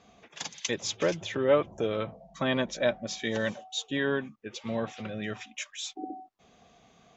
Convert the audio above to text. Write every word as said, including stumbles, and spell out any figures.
It spread throughout the planet's atmosphere and obscured its more familiar features.